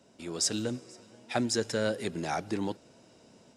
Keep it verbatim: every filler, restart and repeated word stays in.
وسلم حمزة ابن عبد المطلب